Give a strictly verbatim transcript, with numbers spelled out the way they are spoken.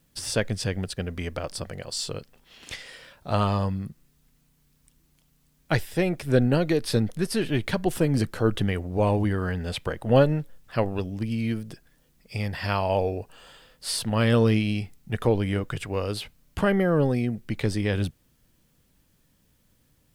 The second segment's going to be about something else. So, um, I think the Nuggets, and this is a couple things occurred to me while we were in this break. One, how relieved and how smiley Nikola Jokic was, primarily because he had his